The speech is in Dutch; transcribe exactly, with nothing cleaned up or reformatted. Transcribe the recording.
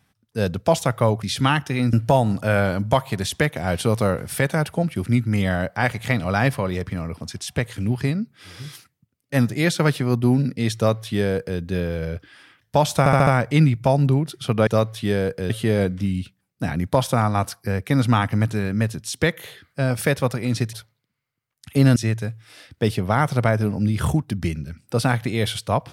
uh, de pasta koken, die smaak erin. Een pan, uh, een bakje de spek uit, zodat er vet uitkomt. Je hoeft niet meer, eigenlijk geen olijfolie heb je nodig, want er zit spek genoeg in. Mm-hmm. En het eerste wat je wil doen, is dat je uh, de pasta in die pan doet, zodat dat je, uh, dat je die, nou, die pasta laat uh, kennismaken met, de, met het spekvet uh, wat erin zit. In en zitten. Een beetje water erbij te doen om die goed te binden. Dat is eigenlijk de eerste stap.